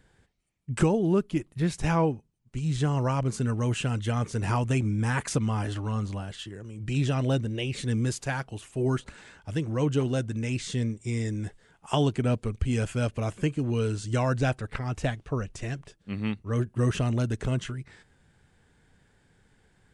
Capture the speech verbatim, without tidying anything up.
go look at just how Bijan Robinson and Roschon Johnson, how they maximized runs last year. I mean, Bijan led the nation in missed tackles forced. I think Rojo led the nation in, I'll look it up at P F F, but I think it was yards after contact per attempt. Mm-hmm. Ro- Roschon led the country.